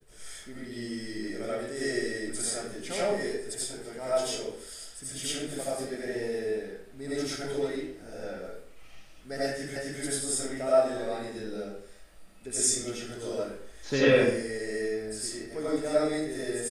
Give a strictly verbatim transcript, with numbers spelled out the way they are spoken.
quindi veramente interessante. Diciamo che il calcio semplicemente il fatto di avere meno giocatori eh, metti, metti più responsabilità nelle mani del, del singolo giocatore. Sì. E, sì. Poi chiaramente